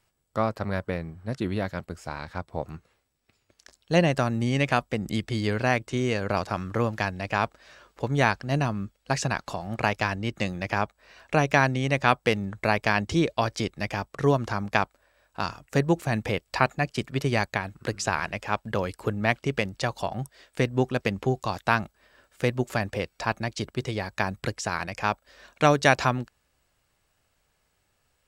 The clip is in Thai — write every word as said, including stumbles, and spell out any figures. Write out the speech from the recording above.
ก็ทำงานเป็นนักจิตวิทยาการปรึกษาครับผมและในตอนนี้นะครับเป็น อี พี แรกที่เราทำร่วมกันนะครับผมอยากแนะนำลักษณะของรายการนิดหนึ่งนะครับรายการนี้นะครับเป็นรายการที่ออจิตนะครับร่วมทำกับอ่า Facebook Fanpage ทัศน์นักจิตวิทยาการปรึกษานะครับโดยคุณแม็กที่เป็นเจ้าของ Facebook และเป็นผู้ก่อตั้ง Facebook Fanpage ทัศน์นักจิตวิทยาการปรึกษานะครับเราจะทำ